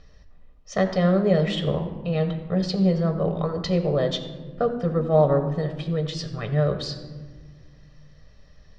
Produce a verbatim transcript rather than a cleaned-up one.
sat down on the other stool, and, resting his elbow on the table edge, poked the revolver within a few inches of my nose.